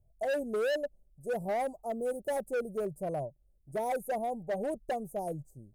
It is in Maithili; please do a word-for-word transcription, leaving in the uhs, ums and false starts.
एहि लेल जे हम अमेरिका चलि गेल छलहुँ, जाहिसँ हम बहुत तमसायल छी।